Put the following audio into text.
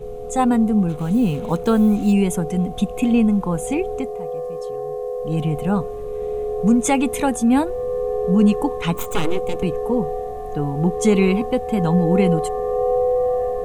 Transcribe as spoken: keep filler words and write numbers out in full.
짜 만든 물건이 어떤 이유에서든 비틀리는 것을 뜻하게 되죠. 예를 들어 문짝이 틀어지면 문이 꼭 닫히지 않을 때도 있고 또 목재를 햇볕에 너무 오래 노출